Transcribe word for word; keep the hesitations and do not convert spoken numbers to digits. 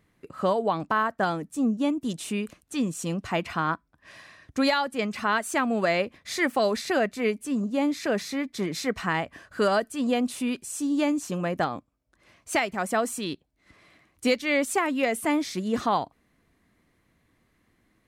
和网吧等禁烟地区进行排查。主要检查项目为是否设置禁烟设施指示牌和禁烟区吸烟行为等。下一条消息，截至下月三十一号，